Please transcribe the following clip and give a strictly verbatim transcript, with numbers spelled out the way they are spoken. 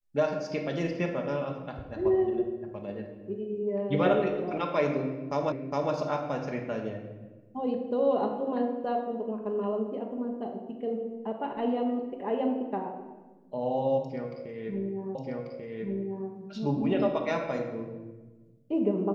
Udah skip aja, di skip karena ah, repot aja deh, repot aja. Iya, Gimana tuh itu? repot. Kenapa itu? Kamu kamu masak apa ceritanya? Oh itu aku masak untuk makan malam sih aku masak chicken apa ayam stik ayam sih Kak. Oke oke Ayam, oke oke. ayam. Terus bumbunya Mm-mm. kamu pakai apa itu? Ih gampang